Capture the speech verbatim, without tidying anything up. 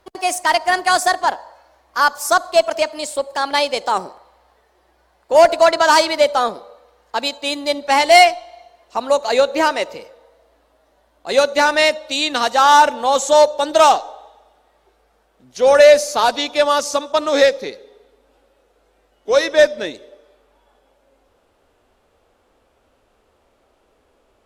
के इस कार्यक्रम के अवसर पर आप सबके प्रति अपनी शुभकामनाएं देता हूं, कोटि कोटि बधाई भी देता हूं। अभी तीन दिन पहले हम लोग अयोध्या में थे। अयोध्या में तीन हजार नौ सौ पंद्रह जोड़े शादी के वहां संपन्न हुए थे, कोई भेद नहीं।